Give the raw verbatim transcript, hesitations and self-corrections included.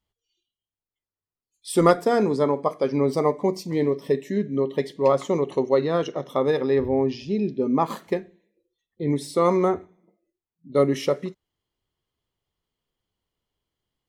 Ce matin, nous allons partager, nous allons continuer notre étude, notre exploration, notre voyage à travers l'évangile de Marc. Et nous sommes dans le chapitre